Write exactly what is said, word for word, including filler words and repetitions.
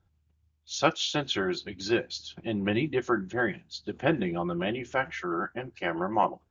Such sensors exist in many different variants depending on the manufacturer and camera model.